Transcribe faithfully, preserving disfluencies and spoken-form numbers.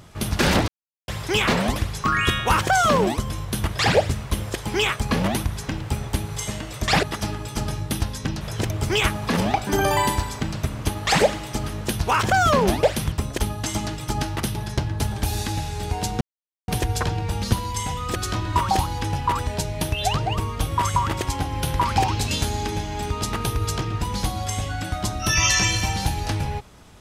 Wahoo! Meow. Meow. Wahoo!